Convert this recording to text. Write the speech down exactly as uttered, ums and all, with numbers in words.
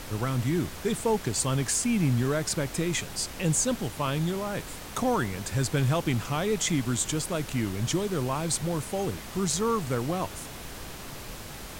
around you. They focus on exceeding your expectations and simplifying your life. Corient has been helping high achievers just like you enjoy their lives more fully, preserve their wealth,